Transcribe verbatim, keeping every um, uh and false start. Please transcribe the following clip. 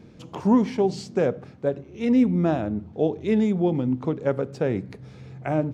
crucial step that any man or any woman could ever take. And